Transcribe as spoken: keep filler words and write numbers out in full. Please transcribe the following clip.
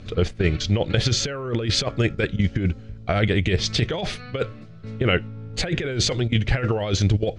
of things. Not necessarily something that you could, uh, I guess, tick off, but, you know, take it as something you'd categorize into what